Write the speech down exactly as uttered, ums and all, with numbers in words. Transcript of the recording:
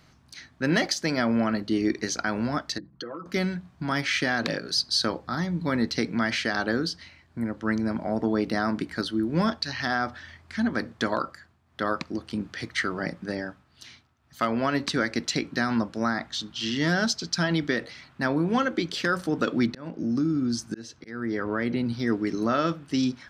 The next thing I want to do is I want to darken my shadows. So I'm going to take my shadows, I'm going to bring them all the way down because we want to have kind of a dark, dark looking picture right there. If I wanted to, I could take down the blacks just a tiny bit. Now we want to be careful that we don't lose this area right in here. We love the